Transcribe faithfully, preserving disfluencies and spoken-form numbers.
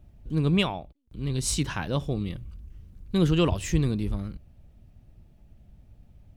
那个庙那个戏台的后面，那个时候就老去那个地方。